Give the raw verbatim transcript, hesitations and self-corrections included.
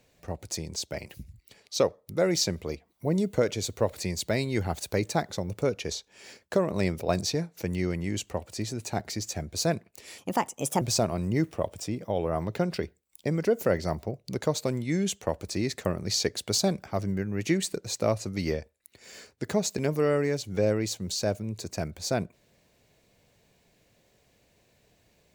property in Spain. So, very simply, when you purchase a property in Spain, you have to pay tax on the purchase. Currently in Valencia, for new and used properties, the tax is ten percent. In fact, it's ten percent on new property all around the country. In Madrid, for example, the cost on used property is currently six percent, having been reduced at the start of the year. The cost in other areas varies from seven to ten percent.